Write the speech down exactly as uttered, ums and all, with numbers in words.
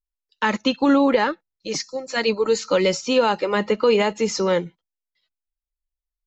Artikulu hura hizkuntzari buruzko lezioak emateko idatzi zuen.